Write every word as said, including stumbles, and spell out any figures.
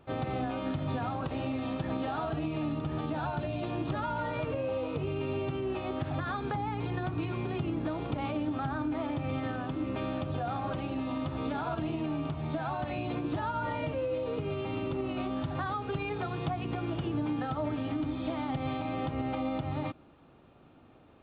凋零，凋零，凋零着意。I'm begging of you, please don't take my man. 凋零，凋零，凋零着意。Oh, please don't take him even though you can.